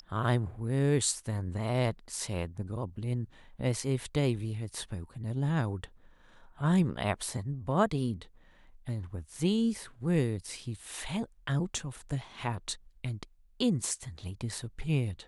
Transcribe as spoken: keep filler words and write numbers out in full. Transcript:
"I'm worse than that," said the goblin, as if Davy had spoken aloud. "I'm absent-bodied." And with these words he fell out of the hat and instantly disappeared.